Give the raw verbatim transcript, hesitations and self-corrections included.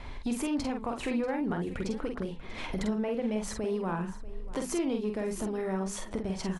You seem to have got through your own money pretty quickly, and to have made a mess where you are. The sooner you go somewhere else, the better.